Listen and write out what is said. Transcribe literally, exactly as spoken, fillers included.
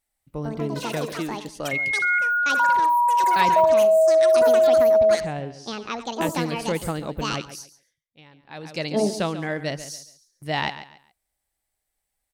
people and doing the show too, just like I, because I was doing the storytelling open mics, and I was getting so nervous that